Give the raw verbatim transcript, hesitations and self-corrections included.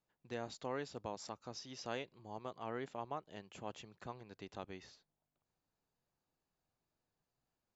There are stories about Sarkasi Said, Muhammad Ariff Ahmad, and Chua Chim Kang in the database.